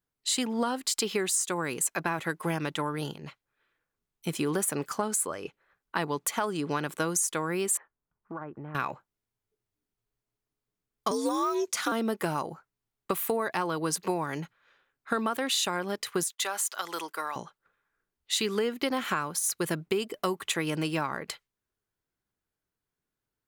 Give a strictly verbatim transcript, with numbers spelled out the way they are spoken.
She loved to hear stories about her Grandma Doreen. If you listen closely, I will tell you one of those stories right now. A long time ago, before Ella was born, her mother Charlotte was just a little girl. She lived in a house with a big oak tree in the yard.